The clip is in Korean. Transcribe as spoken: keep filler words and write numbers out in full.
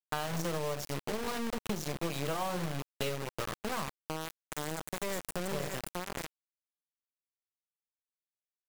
자연스러워지고 행복해지고 이런 내용이더라고요. 아, 그게 좋은 네.